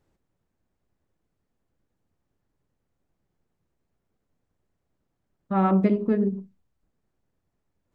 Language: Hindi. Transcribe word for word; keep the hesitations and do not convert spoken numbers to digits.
हाँ बिल्कुल।